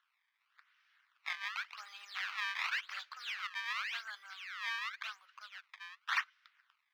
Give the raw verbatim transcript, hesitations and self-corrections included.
ariko ni naho yakomeje guhura n'abantu bameze nk'urwango rw'abatutsi